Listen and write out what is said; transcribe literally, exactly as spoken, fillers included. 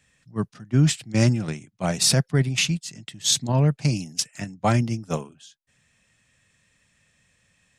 were produced manually by separating sheets into smaller panes and binding those.